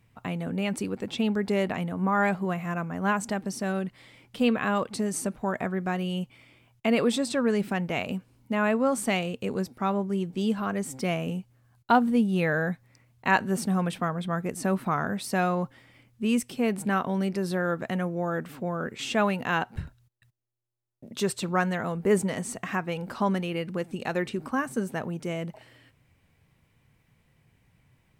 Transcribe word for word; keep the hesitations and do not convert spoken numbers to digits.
I know Nancy with the chamber did. I know Mara, who I had on my last episode, came out to support everybody. And it was just a really fun day. Now, I will say it was probably the hottest day of the year at the Snohomish Farmers Market so far. So these kids not only deserve an award for showing up just to run their own business, having culminated with the other two classes that we did,